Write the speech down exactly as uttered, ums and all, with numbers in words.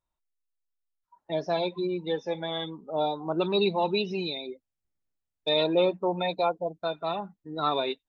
ऐसा है कि जैसे मैं अ, मतलब मेरी हॉबीज ही हैं ये। पहले तो मैं क्या करता था। हाँ भाई।